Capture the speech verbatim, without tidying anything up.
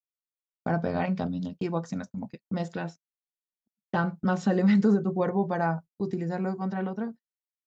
para pegar. En cambio, en el kickboxing es como que mezclas tan más elementos de tu cuerpo para utilizarlo contra el otro.